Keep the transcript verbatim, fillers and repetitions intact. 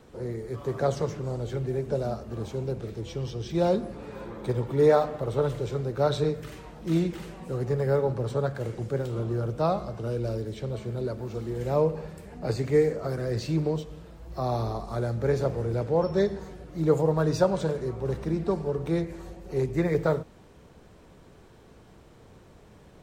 Este caso es una donación directa a la Dirección de Protección Social, que nuclea personas en situación de calle y lo que tiene que ver con personas que recuperan la libertad a través de la Dirección Nacional de Apoyo al Liberado. Así que agradecimos a, a la empresa por el aporte y lo formalizamos eh, por escrito porque eh, tiene que estar